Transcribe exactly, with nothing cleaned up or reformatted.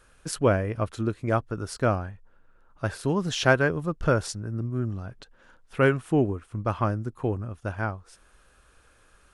This way, after looking up at the sky, I saw the shadow of a person in the moonlight, thrown forward from behind the corner of the house.